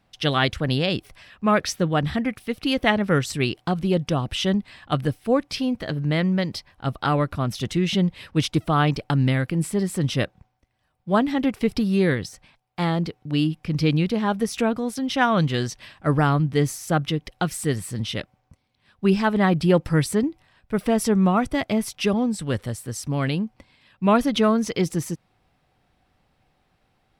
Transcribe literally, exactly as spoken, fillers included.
July twenty-eighth marks the one hundred fiftieth anniversary of the adoption of the fourteenth Amendment of our Constitution, which defined American citizenship. one hundred fifty years, and we continue to have the struggles and challenges around this subject of citizenship. We have an ideal person, Professor Martha S. Jones, with us this morning. Martha Jones is the